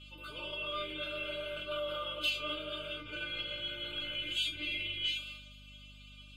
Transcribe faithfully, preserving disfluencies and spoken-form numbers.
Spokojne nasze myślisz.